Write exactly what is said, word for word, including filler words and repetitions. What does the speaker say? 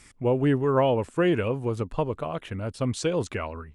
What we were all afraid of was a public auction at some sales gallery.